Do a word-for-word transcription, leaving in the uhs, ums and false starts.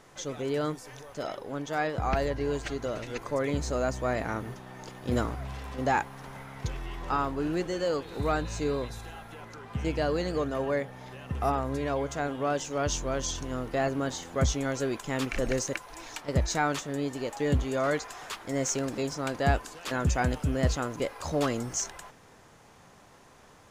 actual video to OneDrive, all I gotta do is do the recording, so that's why um you know doing that. Um we really did a run to we didn't go nowhere. Um you know, we're trying to rush rush rush you know, get as much rushing yards as we can, because there's like, like a challenge for me to get three hundred yards in a single game, something like that, and I'm trying to complete that challenge, get coins.